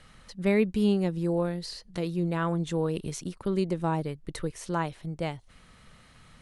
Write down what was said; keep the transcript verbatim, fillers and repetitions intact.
The very being of yours that you now enjoy is equally divided betwixt life and death.